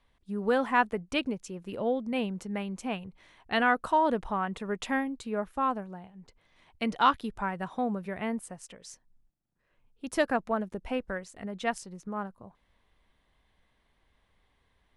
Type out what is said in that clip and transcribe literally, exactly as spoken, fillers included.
You will have the dignity of the old name to maintain, and are called upon to return to your fatherland, and occupy the home of your ancestors." He took up one of the papers and adjusted his monocle.